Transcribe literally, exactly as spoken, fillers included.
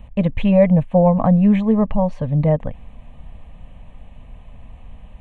It appeared in a form unusually repulsive and deadly.